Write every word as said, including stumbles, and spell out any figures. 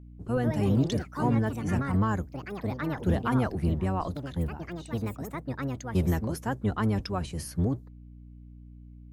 pełen tajemniczych komnat i zakamarków, które Ania uwielbiała odkrywać. Jednak ostatnio Ania czuła się smutna.